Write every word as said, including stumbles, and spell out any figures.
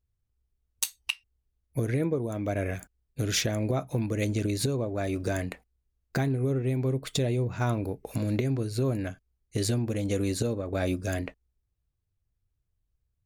Orurembo rwa Mbarara nirushangwa omu burengero-izooba bwa Uganda kandi nirwo rurembo orukukirayo obuhango omu ndembo zoona ez'omu burengero-izooba bwa Uganda.